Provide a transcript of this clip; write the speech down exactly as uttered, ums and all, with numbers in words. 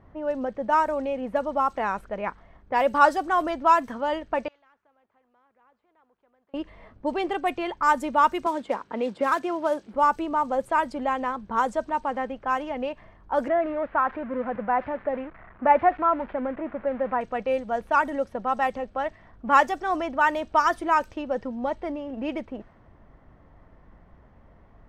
હોય મતદારોને રીઝવવા પ્રયાસ કર્યા ત્યારે ભાજપના ઉમેદવાર ધવલ પટેલના સમર્થનમાં રાજ્યના મુખ્યમંત્રી ભૂપેન્દ્ર પટેલ આજે વાપી પહોંચ્યા અને જ્યાં તેઓ વાપીમાં વલસાડ જિલ્લાના ભાજપના પદાધિકારી અને અગ્રણીઓ સાથે બૃહદ બેઠક કરી બેઠકમાં મુખ્યમંત્રી ભૂપેન્દ્રભાઈ પટેલ વલસાડ લોકસભા બેઠક પર ભાજપના ઉમેદવારને પાંચ લાખથી વધુ મતની લીડથી